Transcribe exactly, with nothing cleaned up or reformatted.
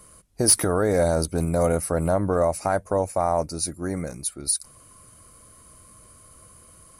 His career has been noted for a number of high-profile disagreements with